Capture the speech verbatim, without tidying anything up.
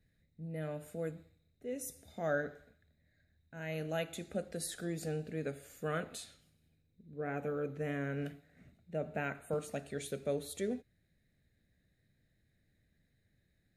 Now for this part, I like to put the screws in through the front rather than the back first like you're supposed to.